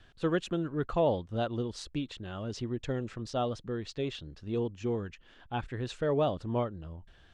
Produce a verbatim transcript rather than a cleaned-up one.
Sir Richmond recalled that little speech now as he returned from Salisbury Station to the Old George after his farewell to Martineau.